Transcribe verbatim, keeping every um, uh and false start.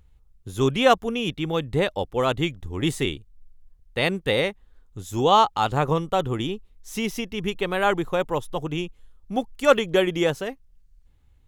যদি আপুনি ইতিমধ্যে অপৰাধীক ধৰিছেই, তেন্তে যোৱা আধা ঘণ্টা ধৰি চি চি টি ভি কেমেৰাৰ বিষয়ে প্ৰশ্ন সুধি মোক কিয় দিগদাৰি দি আছে?